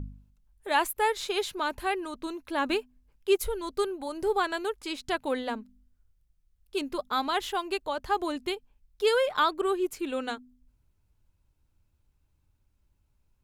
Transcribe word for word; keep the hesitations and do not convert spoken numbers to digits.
রাস্তার শেষ মাথার নতুন ক্লাবে কিছু নতুন বন্ধু বানানোর চেষ্টা করলাম, কিন্তু আমার সঙ্গে কথা বলতে কেউই আগ্রহী ছিল না।